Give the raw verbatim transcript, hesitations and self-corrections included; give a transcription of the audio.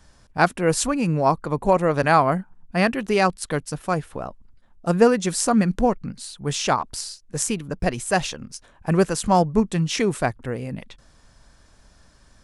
After a swinging walk of a quarter of an hour, I entered the outskirts of Fifewell, a village of some importance, with shops, the seat of the petty sessions, and with a small boot and shoe factory in it.